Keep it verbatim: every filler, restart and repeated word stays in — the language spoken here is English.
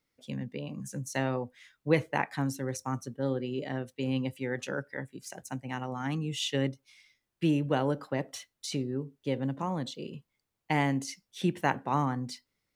human beings. And so with that comes the responsibility of being, if you're a jerk or if you've said something out of line, you should be well equipped to give an apology and keep that bond